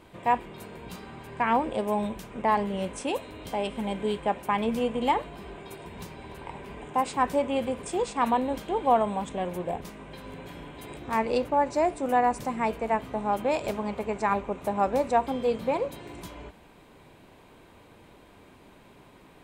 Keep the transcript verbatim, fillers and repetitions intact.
Cup কাউন এবং ডাল নিয়েছি, তাই এখানে দুই কাপ পানি দিয়ে দিলাম। তার সাথে দিয়ে দিচ্ছি সামান্য একটু গরম মশলার গুঁড়া। আর এই পর্যায়ে চুলার আঁচটা হাইতে রাখতে হবে এবং এটাকে জাল করতে হবে। যখন দেখবেন